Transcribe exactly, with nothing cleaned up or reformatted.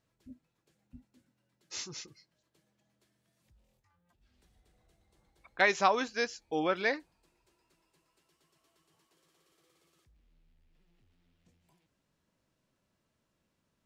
Guys, how is this overlay?